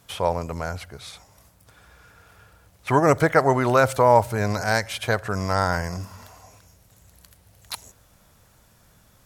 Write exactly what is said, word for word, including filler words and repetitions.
Saul in Damascus. So we're going to pick up where we left off in Acts chapter nine.